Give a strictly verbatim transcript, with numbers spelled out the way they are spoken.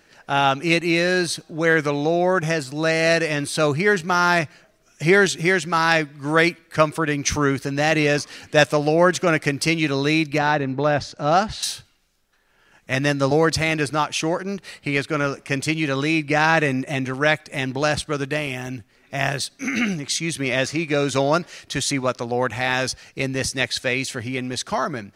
Um, it is where the Lord has led. And so here's my here's here's my great comforting truth, and that is that the Lord's going to continue to lead, guide, and bless us. And then the Lord's hand is not shortened. He is going to continue to lead, guide, and, and direct and bless Brother Dan as, excuse me, as he goes on to see what the Lord has in this next phase for he and Miss Carmen.